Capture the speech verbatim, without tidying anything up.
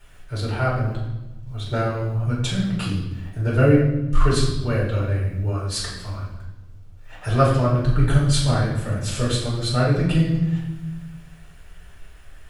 As it happened, I was now a turnkey in the very prison where Darnay was confined. Had left London to become a spy in France, first on the side of the king,